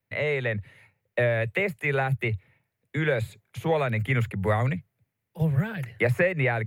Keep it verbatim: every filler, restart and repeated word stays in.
eilen ö, testiin lähti ylös suolainen Kinuski Brownie. All right. Ja sen jälkeen